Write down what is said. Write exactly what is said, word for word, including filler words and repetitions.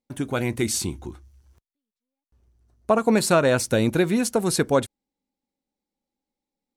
cento e quarenta e cinco. Para começar esta entrevista, você pode